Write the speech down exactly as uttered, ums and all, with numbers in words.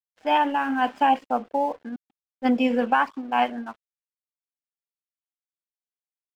sehr langer Zeit verboten, sind diese Waffen leider noch